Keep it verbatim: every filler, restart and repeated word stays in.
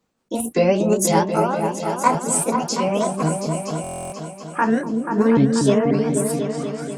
is buried in the jungle of the cemetery. I'm, I'm curious.